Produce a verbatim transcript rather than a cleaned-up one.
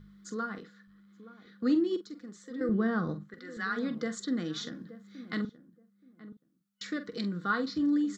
life. We need to consider well the desired destination and trip invitingly